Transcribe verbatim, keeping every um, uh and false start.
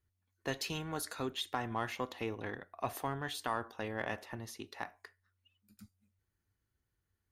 The team was coached by Marshall Taylor, a former star player at Tennessee Tech.